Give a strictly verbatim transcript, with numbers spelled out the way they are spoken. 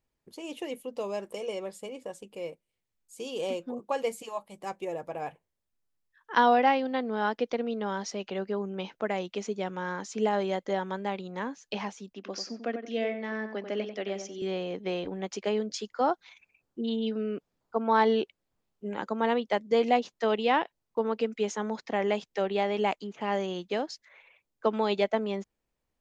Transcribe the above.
Sí, yo disfruto ver tele, de ver series, así que sí, eh, cu- Ujú. ¿cuál decís vos que está piola para ver? Ahora hay una nueva que terminó hace creo que un mes por ahí que se llama Si la vida te da mandarinas. Es así tipo súper tierna, cuenta la historia así de, de una chica y un chico y mm, como al, na- como a la mitad de la historia, como que empieza a mostrar la historia de la hija de ellos, como ella también